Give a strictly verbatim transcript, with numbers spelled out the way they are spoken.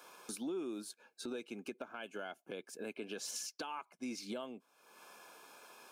lose so they can get the high draft picks and they can just stock these young